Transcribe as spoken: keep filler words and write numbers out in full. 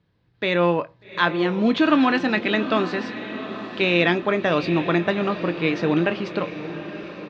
Pero había muchos rumores en aquel entonces que eran cuarenta y dos y no cuarenta y uno, porque según el registro